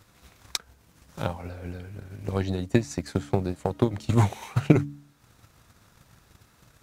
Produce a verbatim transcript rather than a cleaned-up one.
Alors l'originalité, c'est que ce sont des fantômes qui vont